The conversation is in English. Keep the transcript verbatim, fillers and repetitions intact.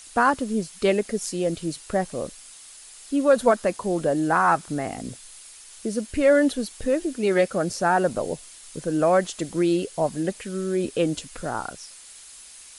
spite of his delicacy and his prattle, he was what they called a live man. His appearance was perfectly reconcilable with a large degree of literary enterprise.